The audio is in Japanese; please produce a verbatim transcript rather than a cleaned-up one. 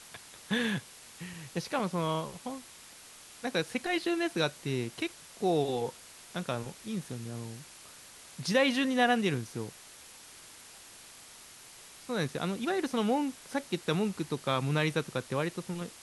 でしかもその、ほん、なんか世界中のやつがあって、結構、なんかあの、いいんですよね。あの、時代順に並んでるんですよ。そうなんですよ。あの、いわゆるその文、さっき言った文句とかモナリザとかって割とその